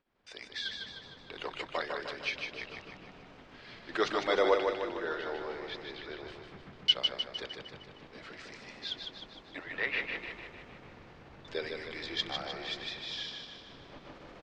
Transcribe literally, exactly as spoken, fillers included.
things that occupy our attention. Because no matter what we do, there's always this little something that everything is in relationship. Telling you this is nice, this is